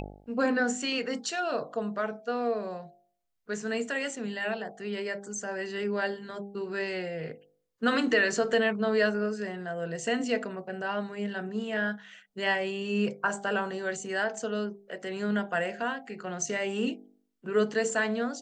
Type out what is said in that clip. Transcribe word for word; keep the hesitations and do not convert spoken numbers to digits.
Bueno, sí, de hecho comparto pues una historia similar a la tuya, ya tú sabes, yo igual no tuve, no me interesó tener noviazgos en la adolescencia, como que andaba muy en la mía, de ahí hasta la universidad solo he tenido una pareja que conocí ahí, duró tres años.